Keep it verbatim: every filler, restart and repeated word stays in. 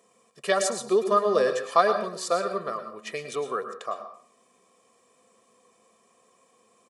The castle is built on a ledge high up on the side of a mountain which hangs over at the top.